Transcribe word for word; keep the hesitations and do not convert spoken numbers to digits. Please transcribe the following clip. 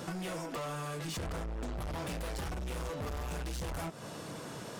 I'm your body shaker. I'ma make a jam your body shaker.